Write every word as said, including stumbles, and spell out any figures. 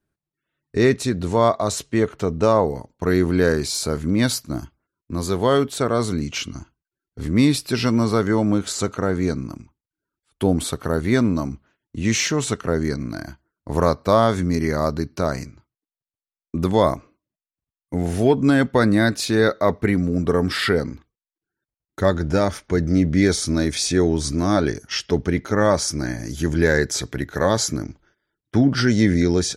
Эти два аспекта дао, проявляясь совместно, называются различно. Вместе же назовем их сокровенным. В том сокровенном еще сокровенное – врата в мириады тайн. два. Вводное понятие о премудром Шен. Когда в Поднебесной все узнали, что прекрасное является прекрасным, тут же явилась